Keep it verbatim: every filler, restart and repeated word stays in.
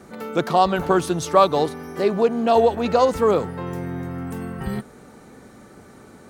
the common person struggles, they wouldn't know what we go through.